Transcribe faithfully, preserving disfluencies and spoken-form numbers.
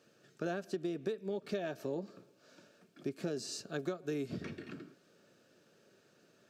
But I have to be a bit more careful because I've got the